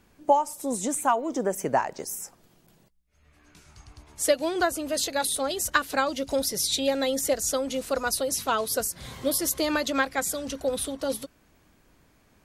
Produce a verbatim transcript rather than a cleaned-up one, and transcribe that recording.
postos de saúde das cidades. Segundo as investigações, a fraude consistia na inserção de informações falsas no sistema de marcação de consultas do